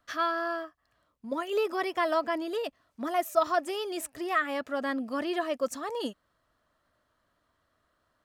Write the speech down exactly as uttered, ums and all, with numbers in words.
हाहा! मैले गरेका लगानीले मलाई सहजै निस्क्रिय आय प्रदान गरिरहेको छ नि।